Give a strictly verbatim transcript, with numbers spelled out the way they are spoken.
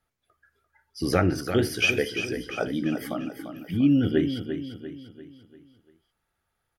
Susannes größte Schwäche sind Pralinen von Wien-Rich.